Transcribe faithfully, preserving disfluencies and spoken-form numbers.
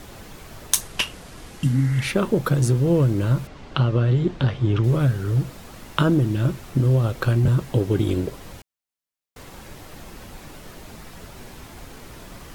Shakukazi boona abali ahirwaro Amina n'owakana oburingwa.